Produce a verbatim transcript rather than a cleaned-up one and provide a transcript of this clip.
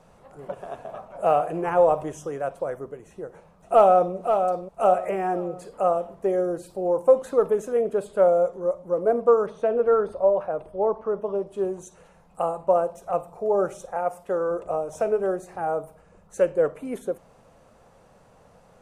Uh, and now, obviously, that's why everybody's here. Um, um, uh, and uh, there's, for folks who are visiting, just uh, re- remember, senators all have floor privileges. Uh, but, of course, after uh, senators have said their piece, of